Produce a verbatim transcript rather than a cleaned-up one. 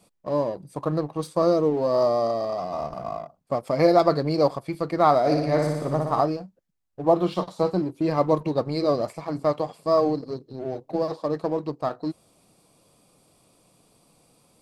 آه، بتفكّرني بcross fire و ف فهي لعبة جميلة وخفيفة كده على أي جهاز فريماتها عالية، وبرضه الشخصيات اللي فيها برضه جميلة والأسلحة اللي فيها تحفة وال والقوة الخارقة برضه بتاع كل